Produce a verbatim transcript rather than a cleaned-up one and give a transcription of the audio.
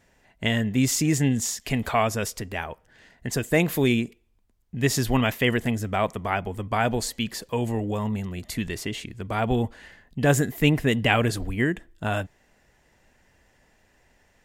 And these seasons can cause us to doubt. And so thankfully, this is one of my favorite things about the Bible. The Bible speaks overwhelmingly to this issue. The Bible doesn't think that doubt is weird. Uh,